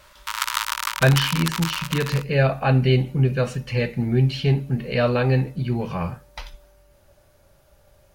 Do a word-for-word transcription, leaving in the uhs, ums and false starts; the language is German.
Anschließend studierte er an den Universitäten München und Erlangen Jura.